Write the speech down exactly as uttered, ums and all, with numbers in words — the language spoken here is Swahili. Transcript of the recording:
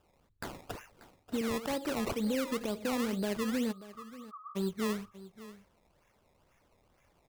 Jumatatu asubuhi kutakuwa na baridi na baridi na mvua.